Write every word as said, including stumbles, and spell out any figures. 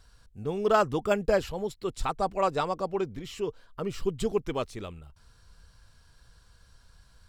নোংরা দোকানটায় সমস্ত ছাতা পড়া জামাকাপড়ের দৃশ্য আমি সহ্য করতে পারছিলাম না।